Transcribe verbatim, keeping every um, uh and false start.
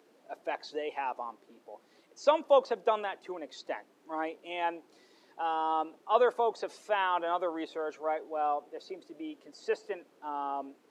effects they have on people. Some folks have done that to an extent, right? And um, other folks have found in other research, right, well, there seems to be consistent um,